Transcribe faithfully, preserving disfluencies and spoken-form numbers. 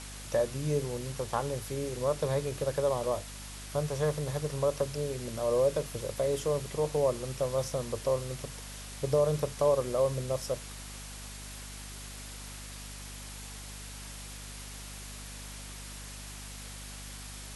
تقدير وان انت تتعلم فيه، المرتب هيجي كده كده مع الوقت. فانت شايف ان حتة المرتب دي من اولوياتك في, في اي شغل بتروحه، ولا انت مثلا بتطور ان انت بتدور انت تطور الاول من نفسك؟